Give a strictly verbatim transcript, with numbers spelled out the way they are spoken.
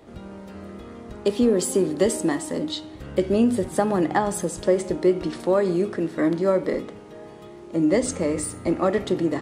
If you receive this message, it means that someone else has placed a bid before you confirmed your bid. In this case, in order to be the